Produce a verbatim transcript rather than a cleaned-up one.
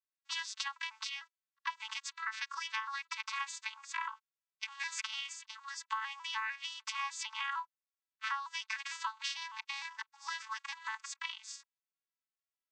just jump into. I think it's perfectly valid to test things out. In this case, it was buying the R V, testing out how they could function and live within that space.